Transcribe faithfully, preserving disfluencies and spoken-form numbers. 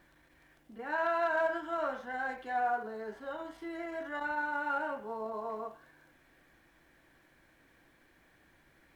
Дядо жакя лисо сіраво,